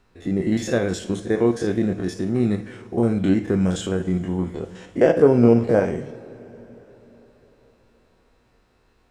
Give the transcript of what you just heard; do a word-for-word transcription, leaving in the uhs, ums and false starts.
Cine i s-a răspuns, te rog să vină peste mine o îndoită măsură din burtă. Iată un om care